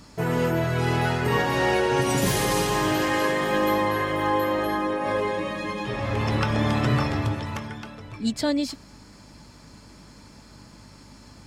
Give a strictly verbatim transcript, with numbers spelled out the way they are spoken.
이천이십